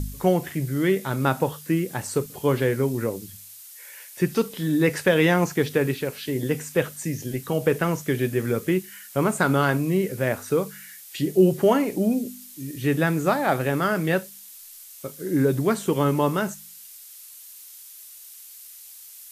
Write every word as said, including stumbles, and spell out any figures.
contribué à m'apporter à ce projet-là aujourd'hui. C'est toute l'expérience que j'étais allé chercher, l'expertise, les compétences que j'ai développées. Vraiment, ça m'a amené vers ça. Puis au point où j'ai de la misère à vraiment mettre le doigt sur un moment